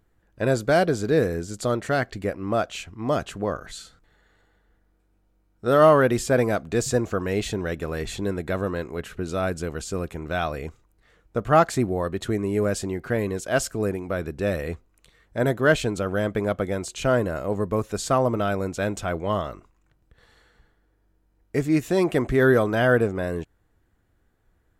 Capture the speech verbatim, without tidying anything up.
And as bad as it is, it's on track to get much, much worse. They're already setting up disinformation regulation in the government which presides over Silicon Valley. The proxy war between the U S and Ukraine is escalating by the day, and aggressions are ramping up against China over both the Solomon Islands and Taiwan. If you think imperial narrative management